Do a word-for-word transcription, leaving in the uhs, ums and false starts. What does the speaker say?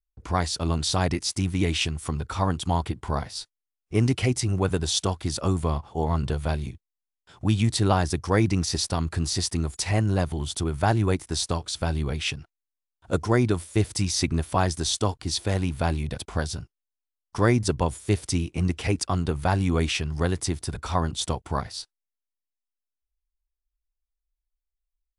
price alongside its deviation from the current market price, indicating whether the stock is over or undervalued. We utilize a grading system consisting of ten levels to evaluate the stock's valuation. A grade of fifty signifies the stock is fairly valued at present. Grades above fifty indicate undervaluation relative to the current stock price.